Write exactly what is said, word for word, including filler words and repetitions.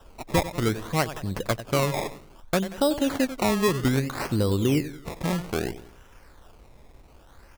properly frightened at first, and felt as if I were being slowly stifled.